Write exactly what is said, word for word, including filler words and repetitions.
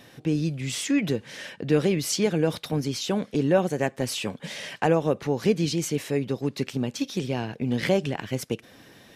pays du Sud de réussir leur transition et leurs adaptations. Alors, pour rédiger ces feuilles de route climatiques, il y a une règle à respecter.